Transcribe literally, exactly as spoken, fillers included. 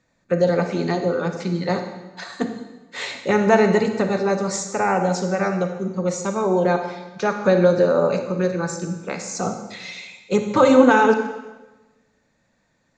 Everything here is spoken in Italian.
vedere la fine, dove va a finire, e andare dritta per la tua strada, superando appunto questa paura, già quello te- è come è rimasto impresso. E poi un altro.